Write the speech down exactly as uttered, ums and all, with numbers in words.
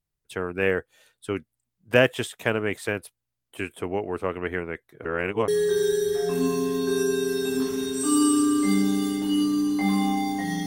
turn there. So that just kind of makes sense to, to what we're talking about here in the right. Go on.